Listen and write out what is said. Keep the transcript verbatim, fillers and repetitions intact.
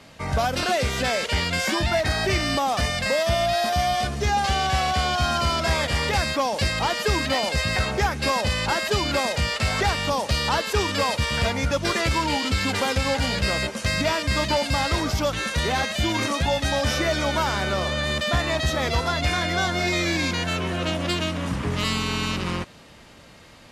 Barrese, super team mondiale, bianco, azzurro, bianco, azzurro, bianco, azzurro, venite pure con colori più bello del mondo, bianco con maluccio e azzurro con cielo umano, mani al cielo, mani, mani, mani!